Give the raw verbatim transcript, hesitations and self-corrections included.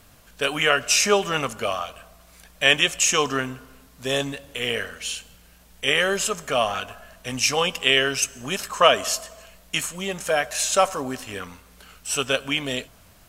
that we are children of God, and if children, then heirs, heirs of God and joint heirs with Christ, if we in fact suffer with him, so that we may